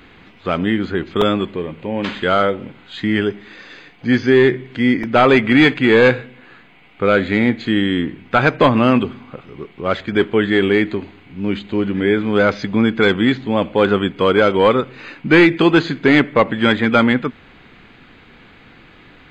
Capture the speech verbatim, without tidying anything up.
os amigos Refran, doutor Antônio, Tiago, Shirley, dizer que da alegria que é para a gente estar tá retornando. Eu acho que depois de eleito no estúdio mesmo, é a segunda entrevista, uma após a vitória e agora. Dei todo esse tempo para pedir um agendamento.